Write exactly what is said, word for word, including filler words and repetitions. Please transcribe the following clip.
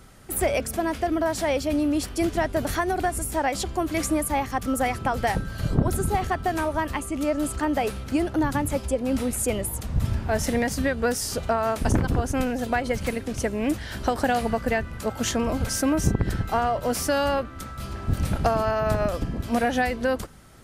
Экспонаттар мұрашайы және мешіттен тұратын хан ордасы сарайшық комплексіне саяхатымыз аяқталды. Осы саяхаттан алған әсерлеріңіз қандай? Ең ұнаған сәттермен бөліссеңіз. Сәлеметсіз бе, біз Астана қаласының Назарбаев зияткерлік мектебінің халықаралық бакалавриат оқушымыз. Осы мұражайды